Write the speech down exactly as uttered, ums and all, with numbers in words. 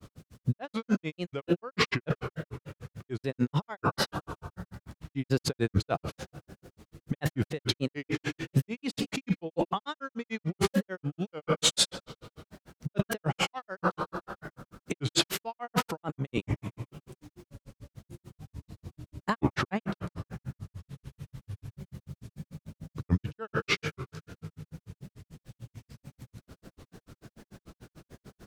doesn't mean that worship is in the heart. Jesus said it himself. Matthew fifteen eight. These people honor me with their lips, but their heart is far from me. Ouch, right? Come to church.